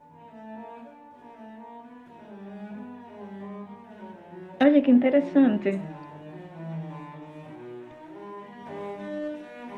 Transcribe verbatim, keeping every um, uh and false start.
Oye, qué interesante.